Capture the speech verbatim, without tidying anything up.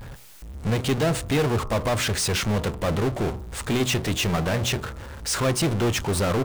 Накидав первых попавшихся шмоток под руку в клетчатый чемоданчик, схватив дочку за руку,